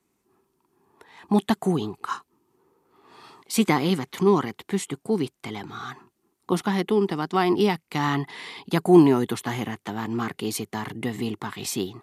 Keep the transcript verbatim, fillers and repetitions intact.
Mutta kuinka? Sitä eivät nuoret pysty kuvittelemaan, koska he tuntevat vain iäkkään ja kunnioitusta herättävän markiisitar de Villeparisin.